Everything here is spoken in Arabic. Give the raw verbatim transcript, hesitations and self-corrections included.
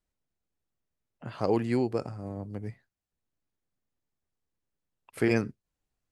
هقول يو بقى، هعمل ايه؟ فين؟